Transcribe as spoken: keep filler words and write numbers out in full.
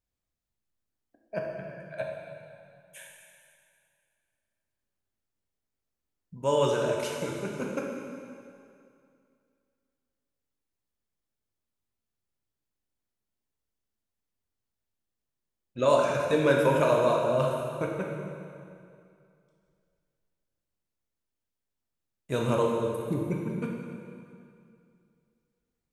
بوظ الاكل. لا، حاجتين ما ينفعوش على بعض، اه. يا نهار ابيض.